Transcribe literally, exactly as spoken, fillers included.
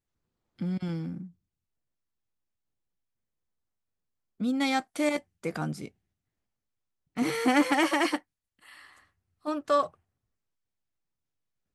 うん。みんなやってって感じ。ほんと、